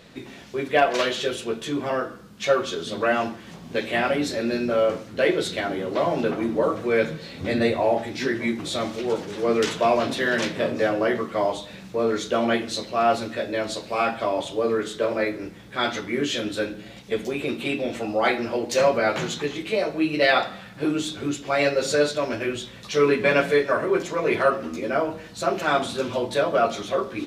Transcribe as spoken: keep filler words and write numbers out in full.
We've got relationships with two hundred churches around the counties, and then uh, Davis County alone that we work with, and they all contribute in some form, whether it's volunteering and cutting down labor costs, whether it's donating supplies and cutting down supply costs, whether it's donating contributions. And if we can keep them from writing hotel vouchers, because you can't weed out who's who's playing the system and who's truly benefiting or who it's really hurting, you know. Sometimes them hotel vouchers hurt people.